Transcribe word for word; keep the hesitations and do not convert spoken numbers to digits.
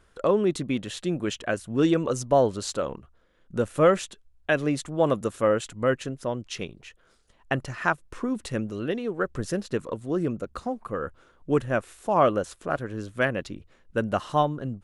only to be distinguished as William Osbaldistone, the first, at least one of the first, merchants on 'Change, and to have proved him the lineal representative of William the Conqueror would have far less flattered his vanity than the hum and